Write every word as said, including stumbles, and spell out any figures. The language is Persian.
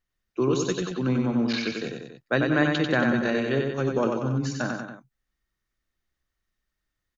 درسته که خونه ما مشرفه، ولی من که دم دقیقه پای بالکن نیستم.